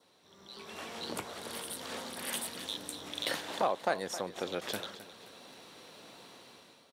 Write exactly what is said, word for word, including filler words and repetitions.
O, tanie są te rzeczy.